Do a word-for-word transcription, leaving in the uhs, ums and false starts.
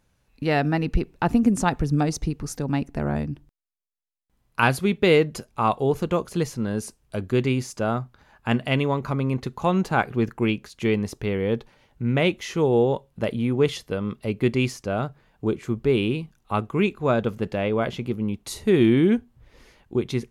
Yeah, many people, I think in Cyprus, most people still make their own. As we bid our Orthodox listeners a good Easter, and anyone coming into contact with Greeks during this period, make sure that you wish them a good Easter, which would be our Greek word of the day. We're actually giving you two, which is